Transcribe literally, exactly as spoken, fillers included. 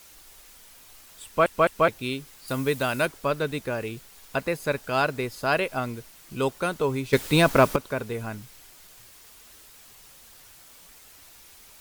ਸਪਸ਼ਟ ਕਿ ਸੰਵਿਧਾਨਕ ਪਦਅਧਿਕਾਰੀ ਅਤੇ ਸਰਕਾਰ ਦੇ ਸਾਰੇ ਅੰਗ ਲੋਕਾਂ ਤੋਂ ਹੀ ਸ਼ਕਤੀਆਂ ਪ੍ਰਾਪਤ ਕਰਦੇ ਹਨ।